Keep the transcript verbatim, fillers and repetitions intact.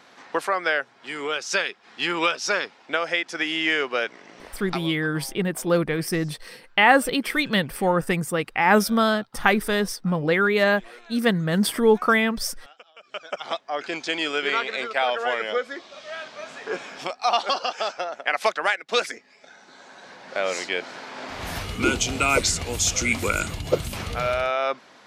We're from there. U S A, U S A. No hate to the E U, but... Through the years, in its low dosage, as a treatment for things like asthma, typhus, malaria, even menstrual cramps. I'll continue living in California. And I fucked her right in the pussy. That would be good. Merchandise or streetwear? Uh,